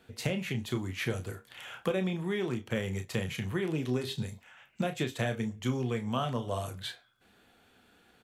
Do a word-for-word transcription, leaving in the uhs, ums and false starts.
attention to each other. But I mean really paying attention, really listening, not just having dueling monologues.